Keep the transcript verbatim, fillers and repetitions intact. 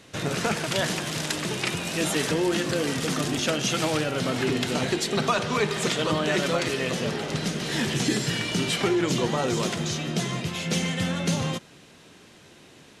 Che sei tu? Yo estoy en condición, yo no voy a repartir esto. Es una vergüenza. Yo no voy a repartir esto. Yo era un copado igual.